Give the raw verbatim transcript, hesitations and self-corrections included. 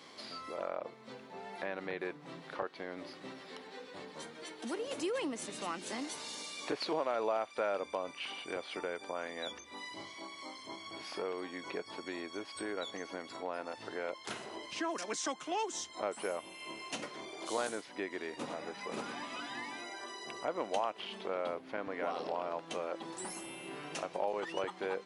uh, animated cartoons. What are you doing, Mister Swanson? This one I laughed at a bunch yesterday playing it. So you get to be this dude, I think his name's Glenn, I forget. Joe, that was so close! Oh, Joe. Glenn is Giggity, obviously. I haven't watched uh, Family Guy in a while, but I've always liked it.